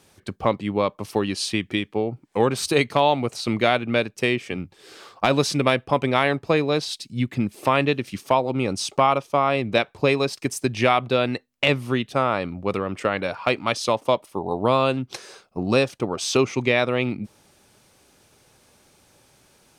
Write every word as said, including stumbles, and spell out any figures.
to pump you up before you see people, or to stay calm with some guided meditation. I listen to my Pumping Iron playlist. You can find it if you follow me on Spotify. That playlist gets the job done every time, whether I'm trying to hype myself up for a run, a lift, or a social gathering.